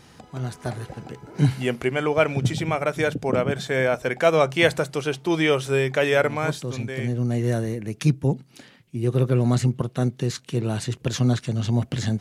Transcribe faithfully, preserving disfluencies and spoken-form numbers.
Buenas tardes, Pepe. Y en primer lugar, muchísimas gracias por haberse acercado aquí hasta estos estudios de Calle Armas. Donde... tener una idea de, de equipo. Y yo creo que lo más importante es que las seis personas que nos hemos presentado